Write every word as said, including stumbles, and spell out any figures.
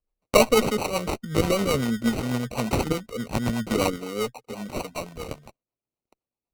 Doch es ist ein Gelingen, diesen Konflikt in einen Dialog umzuwandeln.